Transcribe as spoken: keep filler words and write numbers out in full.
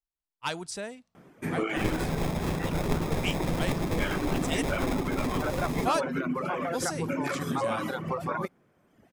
I would say. Right? That's it. But we'll see.